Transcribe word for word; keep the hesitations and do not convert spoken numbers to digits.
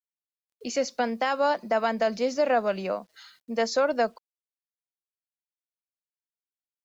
I s'espantava davant del gest de rebel·lió, de sorda